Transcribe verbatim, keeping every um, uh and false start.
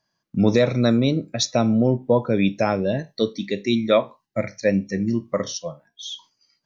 Modernament està molt poc habitada tot i que té lloc per trenta mil persones.